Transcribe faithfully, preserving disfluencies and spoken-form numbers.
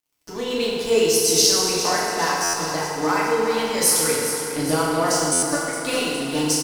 gleaming case to show the artifacts of that rivalry in history, and Don Larson's perfect game against